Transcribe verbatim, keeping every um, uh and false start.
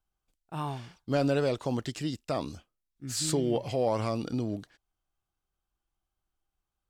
Ah. Men när det väl kommer till kritan mm-hmm. så har han nog